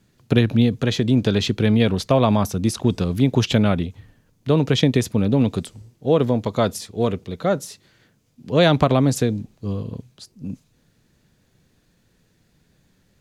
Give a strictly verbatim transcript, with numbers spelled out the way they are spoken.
Pre- președintele și premierul stau la masă, discută, vin cu scenarii. Domnul președinte îi spune, domnul Câțu, ori vă împăcați, ori plecați, ăia în Parlament se... Uh,